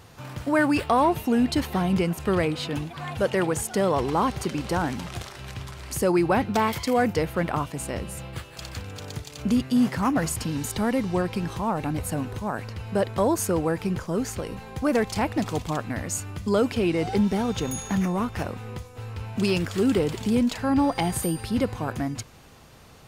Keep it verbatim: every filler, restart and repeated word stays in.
where we all flew to find inspiration, but there was still a lot to be done. So we went back to our different offices. The e-commerce team started working hard on its own part, but also working closely with our technical partners located in Belgium and Morocco. We included the internal S A P department